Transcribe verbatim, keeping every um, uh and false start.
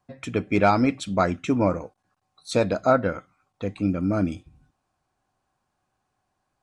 "Get to the Pyramids by tomorrow," said the other, taking the money.